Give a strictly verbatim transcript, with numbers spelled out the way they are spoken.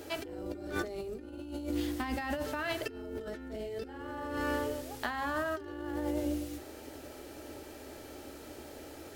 out what they need. I gotta find out what they like.